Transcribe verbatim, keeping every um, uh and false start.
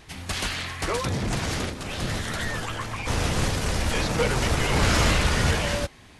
This better be good.